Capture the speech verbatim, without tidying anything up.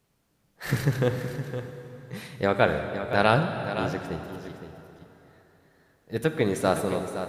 え、わかるならん飲食店って。え、特にさ、その、